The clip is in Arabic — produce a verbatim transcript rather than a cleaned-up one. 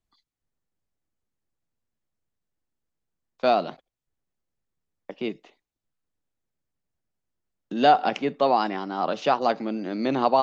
فعلا. اكيد. لا اكيد طبعا، يعني ارشح لك من منها بعض